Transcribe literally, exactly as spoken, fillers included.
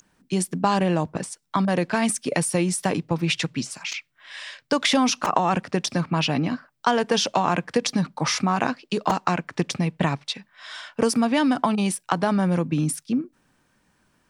jest Barry Lopez, amerykański eseista i powieściopisarz. To książka o arktycznych marzeniach, ale też o arktycznych koszmarach i o arktycznej prawdzie. Rozmawiamy o niej z Adamem Robińskim,